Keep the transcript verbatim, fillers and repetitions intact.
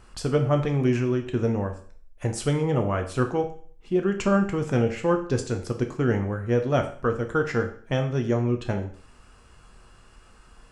had been hunting leisurely to the north, and swinging in a wide circle, he had returned to within a short distance of the clearing where he had left Bertha Kircher and the young lieutenant.